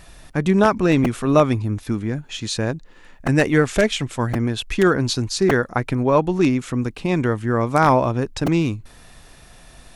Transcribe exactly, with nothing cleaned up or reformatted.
"I do not blame you for loving him, Thuvia," she said, "and that your affection for him is pure and sincere I can well believe from the candor of your avowal of it to me."